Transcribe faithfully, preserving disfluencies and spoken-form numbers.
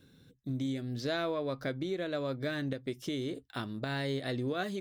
ndiye mzawa wa kabila la Waganda pekee ambaye aliwahi